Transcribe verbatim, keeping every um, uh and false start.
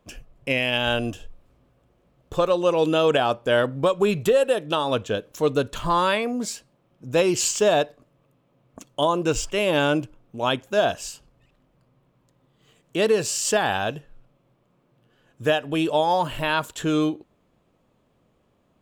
and put a little note out there, but we did acknowledge it for the times they sit on the stand like this. It is sad that we all have to